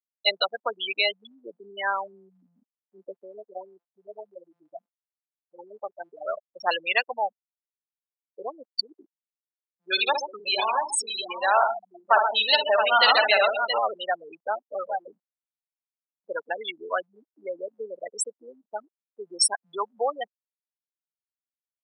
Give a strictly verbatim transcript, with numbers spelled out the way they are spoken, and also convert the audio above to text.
Entonces, pues yo llegué allí, yo tenía un, un P C L que era un estudio de biodiversidad, era muy importante. O sea, lo mío era como, era un estudio. Yo iba a estudiar si era factible hacer un intercambiador de venir a América o algo así. Pero claro, yo llego allí y ellos de verdad que se piensan que yo, yo voy a